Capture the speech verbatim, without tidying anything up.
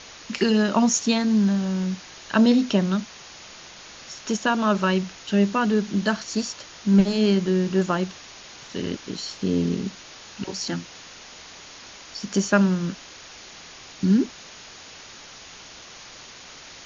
euh, ancienne euh, américaine. Hein. C'était ça ma vibe. J'avais pas de d'artiste, mais de, de vibe. C'est c'est l'ancien. C'était ça mon. Hmm